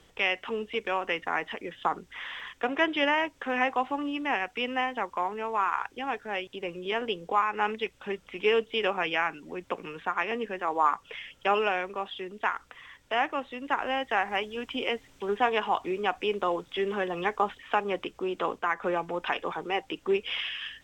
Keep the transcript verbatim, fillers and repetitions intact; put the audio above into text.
嘅通知俾我哋，就係七月份。咁跟住呢，佢喺嗰封 email 入邊呢，就講咗話，因為佢係二零二一年關啦，跟住佢自己都知道係有人會讀唔晒，跟住佢就話有兩個選擇。第一個選擇呢，就係喺 U T S 本身嘅學院入邊度轉去另一個新嘅 degree 度，但係佢有冇提到係咩 degree？